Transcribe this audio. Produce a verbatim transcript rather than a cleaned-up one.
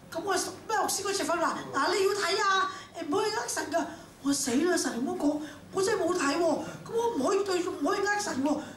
咁我咩牧師嗰隻份嗱嗱你要睇啊，誒唔可以呃神㗎。我死啦！神咁樣講，我真係冇睇喎，咁我唔可以對唔可以呃神喎。